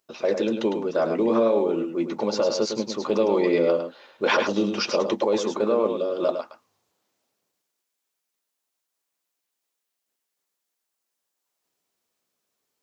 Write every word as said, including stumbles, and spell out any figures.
الحاجات اللي انتوا بتعملوها وال- ويديكم مثلا اسسمنتس وكده وي- ويحددوا انتوا اشتغلتوا كويس وكده ولا لا؟